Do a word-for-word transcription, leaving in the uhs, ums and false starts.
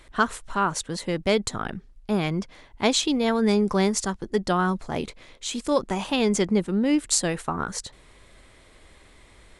Half past was her bedtime, and, as she now and then glanced up at the dial plate, she thought the hands had never moved so fast.